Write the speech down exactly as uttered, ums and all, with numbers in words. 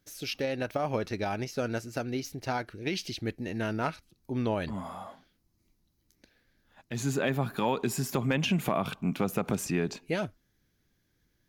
zu stellen, das war heute gar nicht, sondern das ist am nächsten Tag richtig mitten in der Nacht um neun. Oh. Es ist einfach grau, es ist doch menschenverachtend, was da passiert. Ja.